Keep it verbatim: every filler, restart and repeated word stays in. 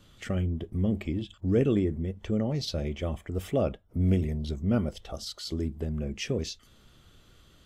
Trained monkeys readily admit to an ice age after the flood. Millions of mammoth tusks leave them no choice.